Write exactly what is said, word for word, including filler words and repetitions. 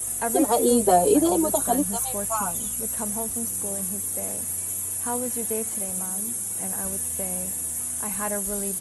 تبقى ايه ده ايه ده متخلف would come home from school and he'd say, "How was your day today, Mom?" And I would say, "I had a really